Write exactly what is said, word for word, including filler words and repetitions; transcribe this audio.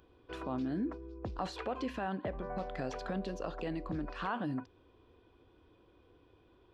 Formeln. Auf Spotify und Apple Podcast könnt ihr uns auch gerne Kommentare hinterlassen.